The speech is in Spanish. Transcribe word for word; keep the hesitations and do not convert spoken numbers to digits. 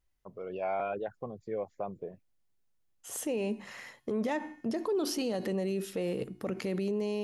No, pero ya, ya has conocido bastante. Sí, ya, ya conocí a Tenerife porque vine